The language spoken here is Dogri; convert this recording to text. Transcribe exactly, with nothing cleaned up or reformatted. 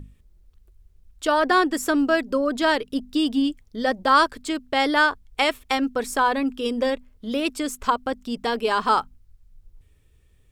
चौदां दिसंबर दो ज्हार इक्की गी लद्दाख च पैह्‌ला ऐफ्फ. ऐम्म. प्रसारण केंदर लेह च स्थापत कीता गेआ हा।